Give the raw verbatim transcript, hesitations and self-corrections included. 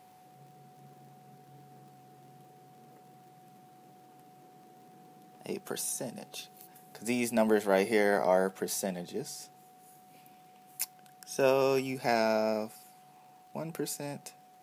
a percentage, because these numbers right here are percentages. So you have one percent,